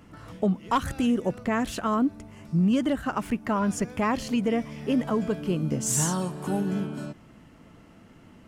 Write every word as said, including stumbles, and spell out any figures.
Om agt uur op Kersaand, nederige Afrikaanse kersliedere en ou bekendes. Welkom